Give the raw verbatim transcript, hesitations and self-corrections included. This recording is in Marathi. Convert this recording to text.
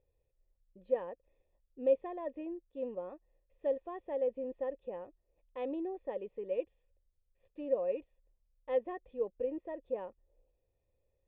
ज्यात मेसालाझिन किंवा सल्फासॅलाझिनसारख्या ॲमिनो सॅलिसिलेट्स, स्टिरॉइड्स, ॲझाथिओप्रिनसारख्या